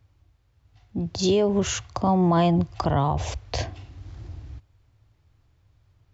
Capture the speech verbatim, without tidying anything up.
девушка майнкрафт